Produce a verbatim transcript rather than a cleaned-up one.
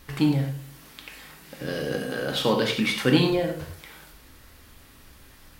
Tinha uh, só dez quilos de farinha,